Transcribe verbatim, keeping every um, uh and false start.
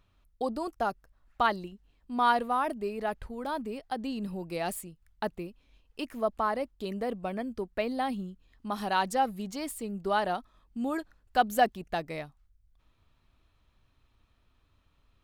ਉਦੋਂ ਤੱਕ ਪਾਲੀ ਮਾਰਵਾੜ ਦੇ ਰਾਠੌੜਾਂ ਦੇ ਅਧੀਨ ਹੋ ਗਿਆ ਸੀ ਅਤੇ ਇੱਕ ਵਪਾਰਕ ਕੇਂਦਰ ਬਣਨ ਤੋਂ ਪਹਿਲਾਂ ਹੀ ਮਹਾਰਾਜਾ ਵਿਜੈ ਸਿੰਘ ਦੁਆਰਾ ਮੁੜ ਕਬਜ਼ਾ ਕੀਤਾ ਗਿਆ।